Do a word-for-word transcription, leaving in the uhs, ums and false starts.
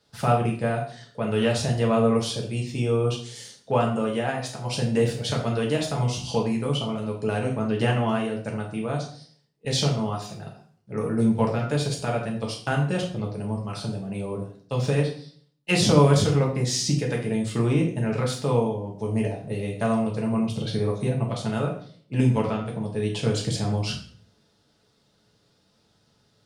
fábrica, cuando ya se han llevado los servicios, cuando ya estamos en déficit, o sea, cuando ya estamos jodidos, hablando claro, y cuando ya no hay alternativas, eso no hace nada. Lo, lo importante es estar atentos antes, cuando tenemos margen de maniobra. Entonces, eso, eso es lo que sí que te quiere influir. En el resto, pues mira, eh, cada uno tenemos nuestras ideologías, no pasa nada. Y lo importante, como te he dicho, es que seamos